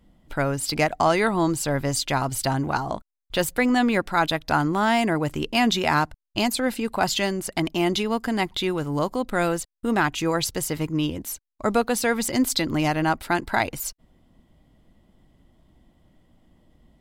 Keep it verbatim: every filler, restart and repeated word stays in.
pros to get all your home service jobs done well. Just bring them your project online or with the Angie app, answer a few questions, and Angie will connect you with local pros who match your specific needs. Or book a service instantly at an upfront price.